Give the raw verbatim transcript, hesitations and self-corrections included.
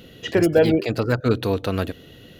És Ezt körülbelül egyébként az Apple tolta nagyon.